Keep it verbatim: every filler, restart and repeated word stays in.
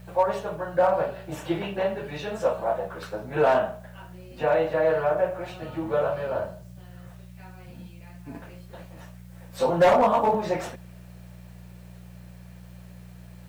The forest of Vrindavan is giving them the visions of Radha Krishna, Milan. Jaya Jaya Radha Krishna Yugala Milan. So now Mahaprabhu is explaining.